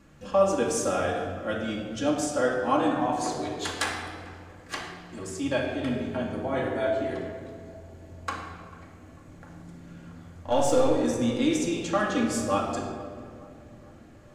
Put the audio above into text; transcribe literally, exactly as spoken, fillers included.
Positive side are the jump start on and off switch. You'll see that hidden behind the wire back here. Also is the A C charging slot to